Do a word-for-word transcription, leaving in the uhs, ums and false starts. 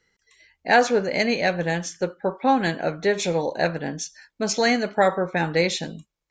As with any evidence, the proponent of digital evidence must lay in the proper foundation.